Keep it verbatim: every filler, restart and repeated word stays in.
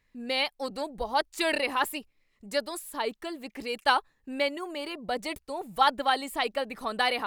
ਮੈਂ ਉਦੋਂ ਬਹੁਤ ਚਿੜ ਰਿਹਾ ਸੀ ਜਦੋਂ ਸਾਈਕਲ ਵਿਕਰੇਤਾ ਮੈਨੂੰ ਮੇਰੇ ਬਜਟ ਤੋਂ ਵੱਧ ਵਾਲੀ ਸਾਈਕਲ ਦਿਖਾਉਂਦਾ ਰਿਹਾ।